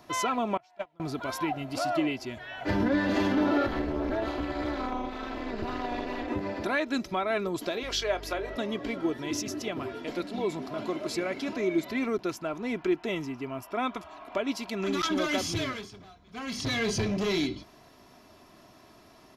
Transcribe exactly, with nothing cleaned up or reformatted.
самым масштабным за последние десятилетия. Trident – морально устаревшая, абсолютно непригодная система. Этот лозунг на корпусе ракеты иллюстрирует основные претензии демонстрантов к политике нынешнего Кабмина.